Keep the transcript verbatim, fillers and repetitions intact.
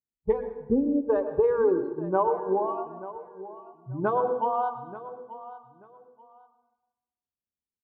Can it be that there is no one, no one, no one, no one,